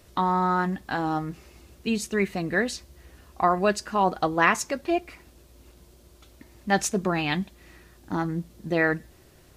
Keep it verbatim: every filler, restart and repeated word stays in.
on um, these three fingers are what's called Alaska Pick. That's the brand. Um, they're